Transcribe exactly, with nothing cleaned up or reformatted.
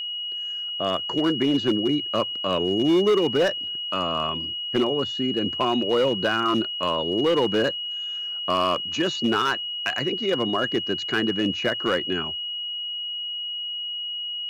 Uh, corn, beans, and wheat up a little bit. Um, canola seed and palm oil down a little bit. Uh, just not, I think you have a market that's kind of in check right now.